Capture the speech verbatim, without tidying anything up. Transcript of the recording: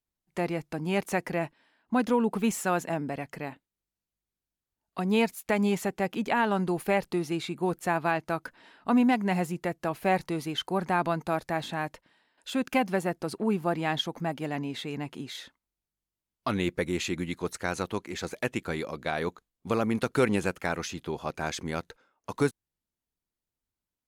terjedt a nyércekre, majd róluk vissza az emberekre. A nyérc tenyészetek így állandó fertőzési góccá váltak, ami megnehezítette a fertőzés kordában tartását, sőt kedvezett az új variánsok megjelenésének is. A népegészségügyi kockázatok és az etikai aggályok, valamint a környezetkárosító hatás miatt a köz